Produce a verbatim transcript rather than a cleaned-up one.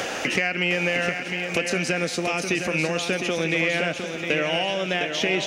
Academy in there, Futson Zenna Selassie from North Central Indiana. They're all in that chase.